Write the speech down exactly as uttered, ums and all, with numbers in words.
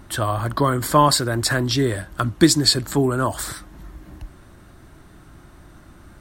Qatar had grown faster than Tangier and business had fallen off.